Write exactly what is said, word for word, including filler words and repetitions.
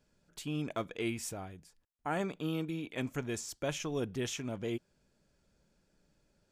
thirteen of A-Sides. I'm Andy, and for this special edition of A